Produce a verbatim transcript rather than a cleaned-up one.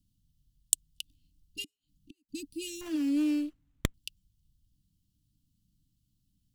Kpekpeawo hã.